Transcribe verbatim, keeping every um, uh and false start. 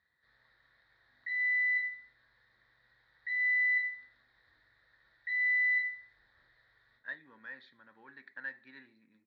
أيوه ماشي، ما أنا باقول لِك أنا الجيل ال